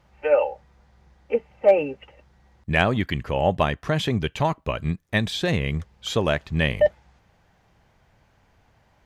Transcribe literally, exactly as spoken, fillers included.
Still. Is saved. Now you can call by pressing the talk button and saying, select name.